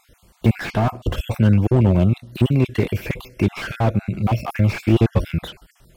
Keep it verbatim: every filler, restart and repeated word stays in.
In stark betroffenen Wohnungen ähnelt der Effekt dem Schaden nach einem Schwelbrand.